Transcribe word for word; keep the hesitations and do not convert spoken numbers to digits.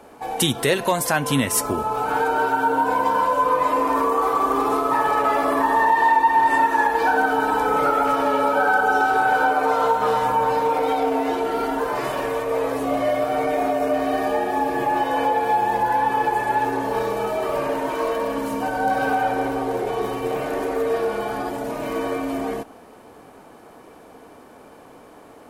Titel Constantinescu.